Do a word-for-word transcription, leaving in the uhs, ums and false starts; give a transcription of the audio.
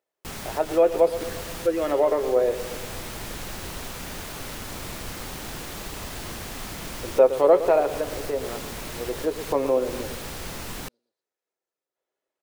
لحد دلوقتي بص دي وانا بقرا الروايات. انت اتفرجت على افلام ايه تاني؟ كريستوفر نولان.